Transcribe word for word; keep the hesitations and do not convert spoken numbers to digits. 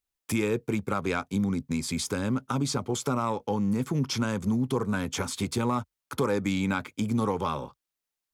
Tie pripravia imunitný systém, aby sa postaral o nefunkčné vnútorné časti tela, ktoré by inak ignoroval.